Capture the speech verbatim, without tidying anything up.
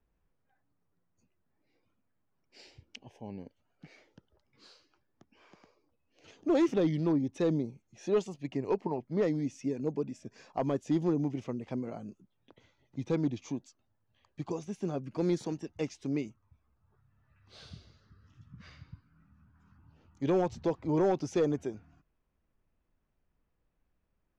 Afonu. No, if that you know, you tell me. Seriously speaking, open up. Me and you is here. Nobody's. I might even remove it from the camera and you tell me the truth. Because this thing has becoming something else to me. You don't want to talk. You don't want to say anything.